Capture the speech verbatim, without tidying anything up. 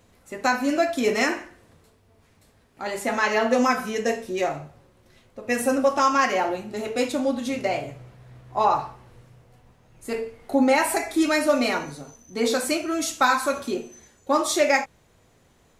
Você tá vindo aqui, né? Olha, esse amarelo deu uma vida aqui, ó. Tô pensando em botar um amarelo, hein? De repente eu mudo de ideia. Ó. Você começa aqui mais ou menos, ó. Deixa sempre um espaço aqui. Quando chegar aqui,